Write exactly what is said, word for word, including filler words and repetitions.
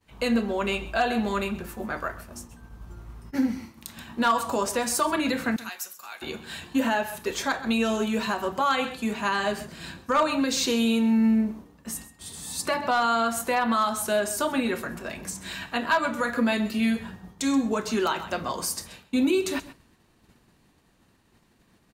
in the morning, early morning before my breakfast. Now, of course, there are so many different types of cardio. You have the treadmill, you have a bike, you have rowing machine, stepper, Stairmaster, so many different things. And I would recommend you do what you like the most. You need to